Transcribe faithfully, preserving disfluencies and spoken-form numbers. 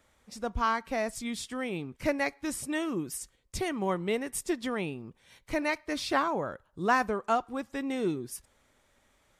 to the podcast you stream. Connect the snooze, ten more minutes to dream. Connect the shower, lather up with the news.